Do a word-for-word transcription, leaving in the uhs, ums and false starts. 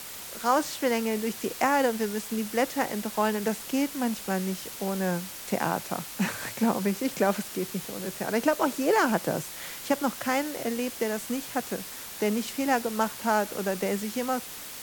rausschlängeln durch die Erde und wir müssen die Blätter entrollen. Und das geht manchmal nicht ohne Theater, glaube ich. Ich glaube, es geht nicht ohne Theater. Ich glaube, auch jeder hat das. Ich habe noch keinen erlebt, der das nicht hatte, der nicht Fehler gemacht hat oder der sich immer